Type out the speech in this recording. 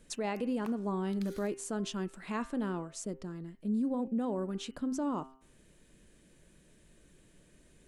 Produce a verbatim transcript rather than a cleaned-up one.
"It's Raggedy on the line in the bright sunshine for half an hour," said Dinah, "and you won't know her when she comes off."